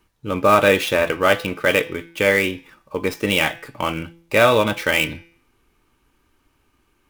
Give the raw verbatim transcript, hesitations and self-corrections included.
Lombardo shared a writing credit with Jerry Augustiniak on Girl on a Train.